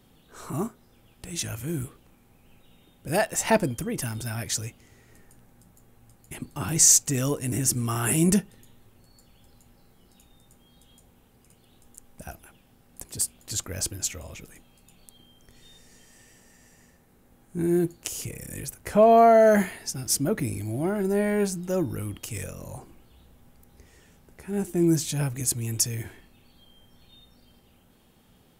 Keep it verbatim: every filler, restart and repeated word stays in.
Huh? Deja vu. But that has happened three times now, actually. Am I still in his mind? I don't know. Just, just grasping at straws, really. Okay, there's the car. It's not smoking anymore. And there's the roadkill. The kind of thing this job gets me into.